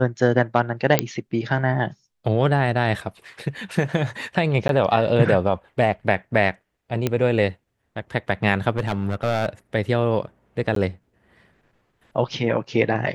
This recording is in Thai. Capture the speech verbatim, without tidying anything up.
ญเจอกันตอนนั้นก็ได้อีกสิบปีข้างหน้าโอ้ได้ได้ครับ ถ้าอย่างไงก็เดี๋ยวเออเออเดี๋ยวแบบแบกแบกแบกอันนี้ไปด้วยเลยแบกแพ็คแบกงานเข้าไปทำแล้วก็ไปเที่ยวด้วยกันเลยโอเคโอเคได้